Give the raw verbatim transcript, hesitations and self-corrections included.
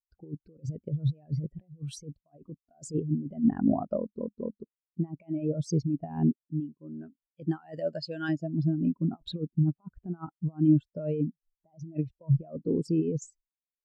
kulttuuriset ja sosiaaliset resurssit vaikuttaa siihen, miten nämä muotoutuu. Nämäkään ei ole siis mitään, niin kuin, että nämä ajateltaisiin jonain semmoisena niin kuin absoluuttisena faktana, vaan just toi, tämä esimerkiksi pohjautuu siis